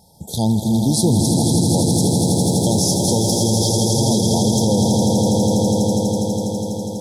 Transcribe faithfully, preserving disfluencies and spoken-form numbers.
Kranken gesund machen wollte. Das sollte dir nicht gefallen, Alter.